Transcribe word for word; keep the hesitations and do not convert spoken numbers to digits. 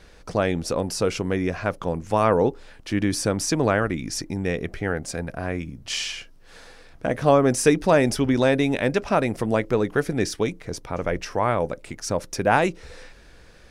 Claims on social media have gone viral due to some similarities in their appearance and age. Back home, and seaplanes will be landing and departing from Lake Belly Griffin this week as part of a trial that kicks off today.